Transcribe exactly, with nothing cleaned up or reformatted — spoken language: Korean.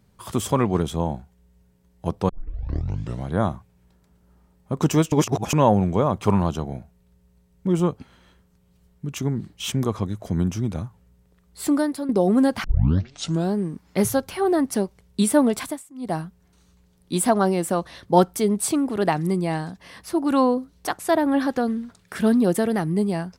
하도 손을 보내서 어떤 데 말이야. 그쪽에서 저거 나오는 거야. 결혼하자고. 그래서 뭐 지금 심각하게 고민 중이다. 순간 전 너무나 답지만 애써 태어난 척 이성을 찾았습니다. 이 상황에서 멋진 친구로 남느냐, 속으로 짝사랑을 하던 그런 여자로 남느냐.